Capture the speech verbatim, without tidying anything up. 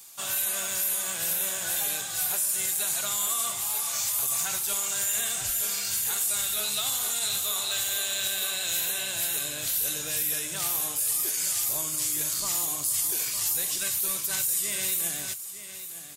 هستی زهرا از هر جانب حسن الله الغالب جلوه یاس بانوی خاص ذکر تو تسکینه